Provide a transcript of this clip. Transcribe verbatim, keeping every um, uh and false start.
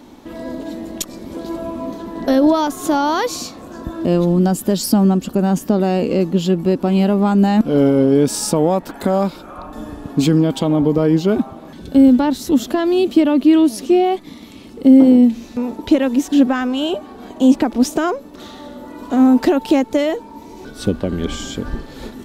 Łosoś. U nas też są na przykład na stole grzyby panierowane. Jest sałatka ziemniaczana bodajże. Barszcz z uszkami, pierogi ruskie. Pierogi z grzybami i kapustą. Krokiety. Co tam jeszcze?